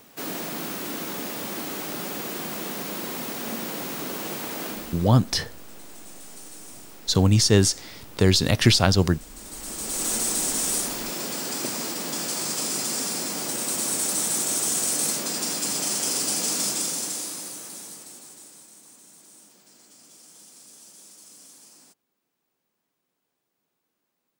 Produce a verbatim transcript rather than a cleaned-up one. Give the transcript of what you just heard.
Want. So when he says there's an exercise over